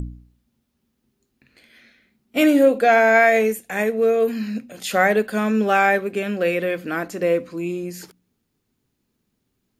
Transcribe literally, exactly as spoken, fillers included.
Anywho, guys, I will try to come live again later. If not today, please